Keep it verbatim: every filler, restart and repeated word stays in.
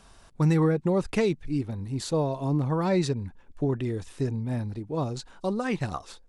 When they were at North Cape, even, he saw on the horizon, poor dear thin man that he was, a lighthouse,